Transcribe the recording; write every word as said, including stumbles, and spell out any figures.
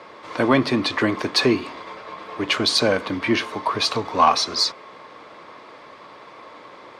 They went in to drink the tea, which was served in beautiful crystal glasses.